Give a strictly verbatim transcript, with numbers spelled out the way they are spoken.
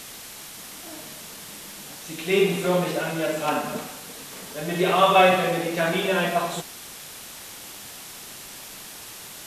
Sie kleben förmlich an mir dran. Wenn mir die Arbeit, wenn mir die Termine einfach zu